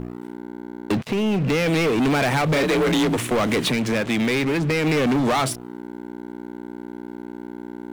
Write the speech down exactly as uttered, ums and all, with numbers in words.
The team damn near, no matter how bad they were the year before, I get changes have to be made, but it's damn near a new roster.